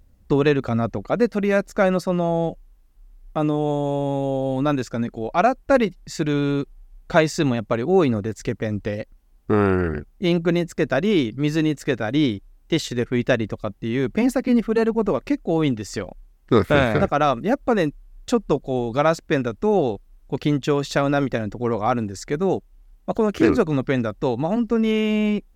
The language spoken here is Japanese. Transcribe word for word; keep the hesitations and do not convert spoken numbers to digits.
取れるかなとかで、取り扱いのそのあのー、何ですかね、こう洗ったりする回数もやっぱり多いので、つけペンって、うん、インクにつけたり水につけたりティッシュで拭いたりとかっていうペン先に触れることが結構多いんですよ。だからやっぱね、ちょっとこうガラスペンだとこう緊張しちゃうなみたいなところがあるんですけど、まあ、この金属のペンだと、まあ、本当に